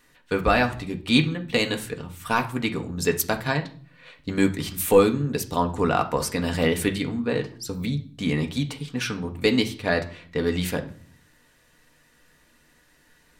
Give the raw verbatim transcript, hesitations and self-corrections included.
wobei auch die gegebenen Pläne für ihre fragwürdige Umsetzbarkeit, die möglichen Folgen des Braunkohleabbaus generell für die Umwelt sowie die energietechnische Notwendigkeit der belieferten